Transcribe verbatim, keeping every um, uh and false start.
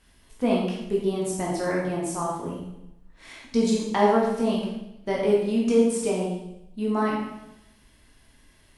Think, began Spencer again softly. Did you ever think that if you did stay, you might...